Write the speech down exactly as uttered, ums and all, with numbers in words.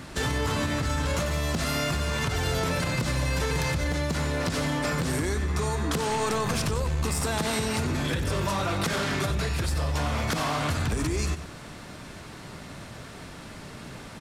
Hugg och går över stock och sten. Lätt att vara kul men det kostar vara kvar.